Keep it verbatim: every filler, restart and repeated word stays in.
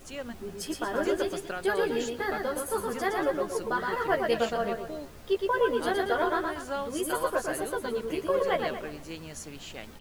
проведения совещаний.